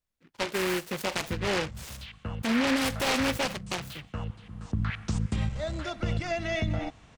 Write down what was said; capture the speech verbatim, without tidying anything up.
거기 계셔가지고 방문할 겸 해서 갔다 왔어요.